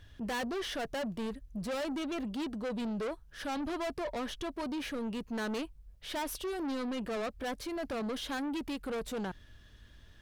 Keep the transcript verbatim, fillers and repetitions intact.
দ্বাদশ শতাব্দীর জয়দেবের গীতগোবিন্দ সম্ভবত অষ্টপদী সঙ্গীত নামে শাস্ত্রীয় নিয়মে গাওয়া প্রাচীনতম সাঙ্গীতিক রচনা।